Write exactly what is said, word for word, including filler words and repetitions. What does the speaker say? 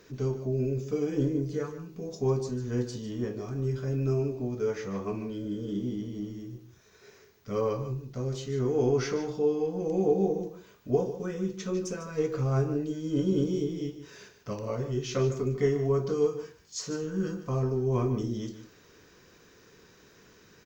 的公分养不活自己，那你还能顾得上你？等到秋收后，我回城再看你，带上分给我的糍粑糯米。